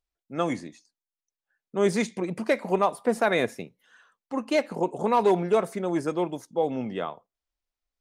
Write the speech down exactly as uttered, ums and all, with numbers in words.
Não existe. Não existe. E porquê é que o Ronaldo... Se pensarem assim, porquê é que o Ronaldo é o melhor finalizador do futebol mundial?